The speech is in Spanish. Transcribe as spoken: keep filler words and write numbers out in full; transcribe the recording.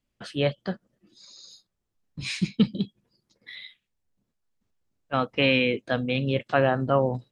fiesta. Tengo que también ir pagando